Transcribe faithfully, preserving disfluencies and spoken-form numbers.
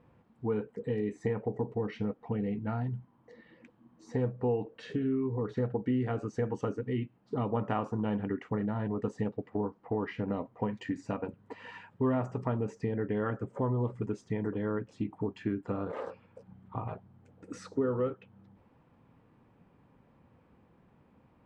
with a sample proportion of zero point eight nine. Sample two, or sample B, has a sample size of eight, uh, one thousand nine hundred twenty-nine with a sample proportion of zero point two seven. We're asked to find the standard error. The formula for the standard error, it's equal to the uh, square root